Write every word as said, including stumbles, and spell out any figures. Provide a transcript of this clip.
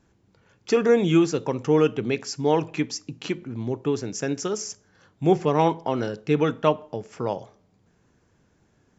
Children use a controller to make small cubes equipped with motors and sensors move around on a tabletop or floor.